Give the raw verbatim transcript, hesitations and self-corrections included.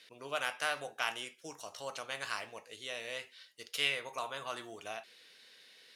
มึงรู้ป่ะนัดถ้าวงการนี้พูดขอโทษแล้วแม่งก็หายหมดไอ้เหี้ยเอ้ยเอ็ดเคพวกเราแม่งฮอลลีวูดแล้ว